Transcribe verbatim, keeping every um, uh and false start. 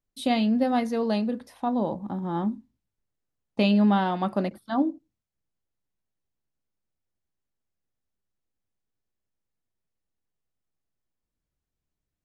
ainda, mas eu lembro que tu falou. Aham. Tem uma, uma conexão?